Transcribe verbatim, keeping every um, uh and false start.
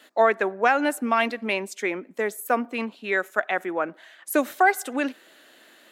or the wellness-minded mainstream, there's something here for everyone. So first, we'll